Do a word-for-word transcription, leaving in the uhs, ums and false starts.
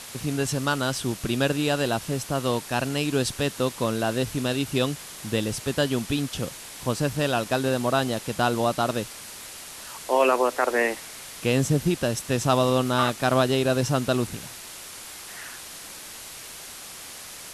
Este fin de semana, su primer día de la Festa do Carneiro Espeto con la décima edición del Espeta y un Pincho. José Cel, alcalde de Moraña, que tal? Boa tarde. Hola, boa tarde. Quen se cita este sábado na Carballeira de Santa Lucía?